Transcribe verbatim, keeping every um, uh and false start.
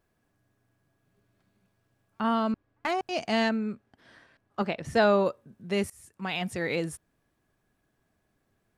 Um, I am okay, so this my answer is